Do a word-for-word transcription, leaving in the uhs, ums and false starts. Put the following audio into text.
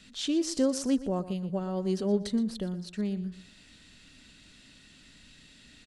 She's still sleepwalking while these old tombstones dream.